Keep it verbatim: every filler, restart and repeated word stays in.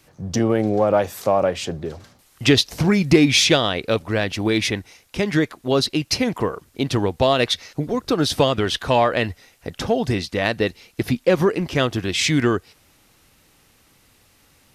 doing what I thought I should do. Just three days shy of graduation, Kendrick was a tinkerer into robotics who worked on his father's car and had told his dad that if he ever encountered a shooter,